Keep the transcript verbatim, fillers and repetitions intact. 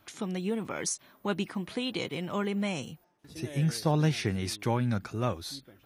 from the universe will be completed in early May. The installation is drawing a close.